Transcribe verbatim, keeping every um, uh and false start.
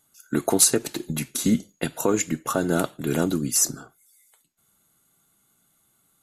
Le concept du ki est proche du prana de l'hindouisme.